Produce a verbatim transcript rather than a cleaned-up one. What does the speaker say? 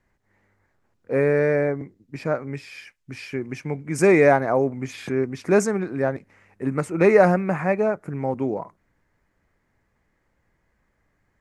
آه، مش ه- مش مش مش مجزية يعني، او مش مش لازم ال- يعني المسؤولية اهم حاجة في الموضوع.